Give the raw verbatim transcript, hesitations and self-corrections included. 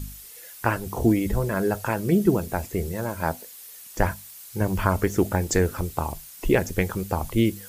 การคุยเท่านั้นและการไม่ด่วนตัดสินเนี่ยแหละครับจะนำพาไปสู่การเจอคำตอบที่อาจจะเป็นคำตอบที่